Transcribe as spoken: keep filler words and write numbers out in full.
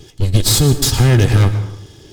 You get so tired of how